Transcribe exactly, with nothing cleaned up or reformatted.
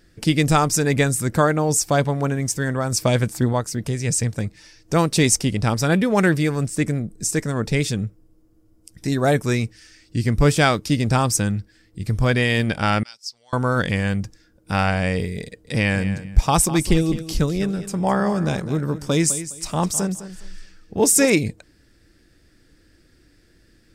Keegan Thompson against the Cardinals, five point one innings, three earned runs, five hits, three walks, three Ks. Yeah, same thing. Don't chase Keegan Thompson. I do wonder if you even stick in, stick in the rotation. Theoretically, you can push out Keegan Thompson. You can put in uh, Matt Swarmer and uh, and, and possibly, possibly Caleb, Caleb Killian, Killian tomorrow, tomorrow, and that, that would replace, replace Thompson. Thompson. We'll see.